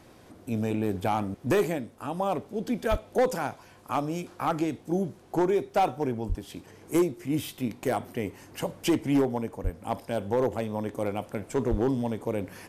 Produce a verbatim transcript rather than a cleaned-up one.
ইমেইলে যান, দেখেন আমার প্রতিটা কথা আমি আগে প্রুভ করে তারপরে বলতেছি। এই ফিসটিকে আপনি সবচেয়ে প্রিয় মনে করেন, আপনার বড় ভাই মনে করেন, আপনার ছোট বোন মনে করেন,